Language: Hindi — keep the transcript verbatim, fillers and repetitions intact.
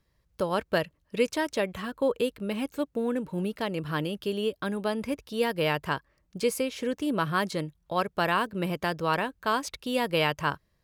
तौर पर ऋचा चड्ढा को एक महत्वपूर्ण भूमिका निभाने के लिए अनुबंधित किया गया था, जिसे श्रुति महाजन और पराग मेहता द्वारा कास्ट किया गया था।